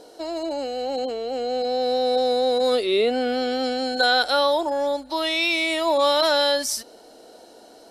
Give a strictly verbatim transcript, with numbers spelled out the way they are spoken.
إن أرضي واسعة